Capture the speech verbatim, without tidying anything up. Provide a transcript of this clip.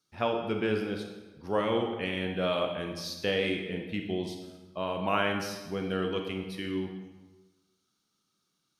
help the business grow and uh, and stay in people's uh, minds when they're looking to